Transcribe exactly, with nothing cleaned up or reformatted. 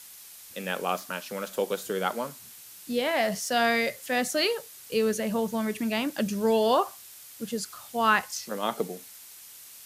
in that last match. You want to talk us through that one? Yeah, so firstly, it was a Hawthorn-Richmond game, a draw, which is quite... remarkable.